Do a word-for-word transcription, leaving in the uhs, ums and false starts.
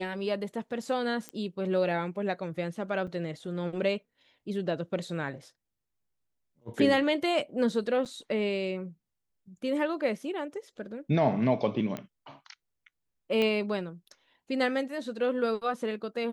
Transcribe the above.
amigas de estas personas y pues lograban pues la confianza para obtener su nombre y sus datos personales. Okay. Finalmente, nosotros... Eh, ¿tienes algo que decir antes? Perdón. No, no, continúe. Eh, bueno, finalmente nosotros luego de hacer el cotejo